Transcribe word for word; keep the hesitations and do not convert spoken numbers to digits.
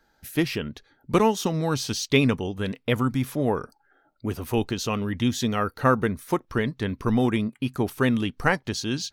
efficient, but also more sustainable than ever before. With a focus on reducing our carbon footprint and promoting eco-friendly practices,